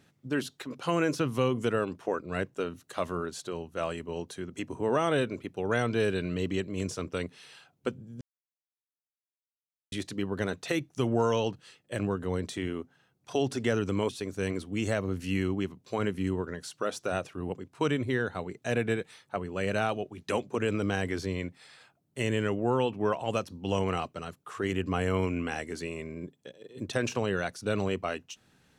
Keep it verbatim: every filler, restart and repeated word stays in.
There's components of Vogue that are important, right? The cover is still valuable to the people who are on it and people around it, and maybe it means something. But it used to be we're going to take the world and we're going to pull together the most interesting things. We have a view. We have a point of view. We're going to express that through what we put in here, how we edit it, how we lay it out, what we don't put in the magazine. And in a world where all that's blown up, and I've created my own magazine intentionally or accidentally by